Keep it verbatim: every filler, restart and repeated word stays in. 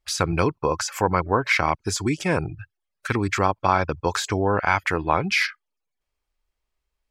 some notebooks for my workshop this weekend. Could we drop by the bookstore after lunch?